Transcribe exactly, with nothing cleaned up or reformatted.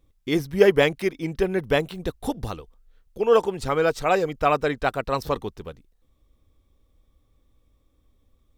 SBI ব্যাঙ্কের internet ব্যাঙ্কিংটা খুব ভালো। কোনোরকম ঝামেলা ছাড়াই আমি তাড়াতাড়ি টাকা ট্রান্সফার করতে পারি।